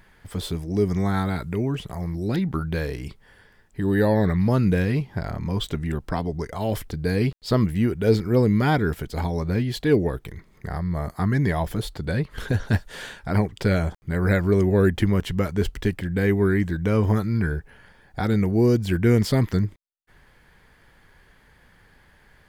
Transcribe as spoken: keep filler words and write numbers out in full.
Office of Living Loud Outdoors on Labor Day. Here we are on a Monday. Uh, most of you are probably off today. Some of you, it doesn't really matter if it's a holiday. You're still working. I'm uh, I'm in the office today. I don't uh, never have really worried too much about this particular day. We're either dove hunting or out in the woods or doing something.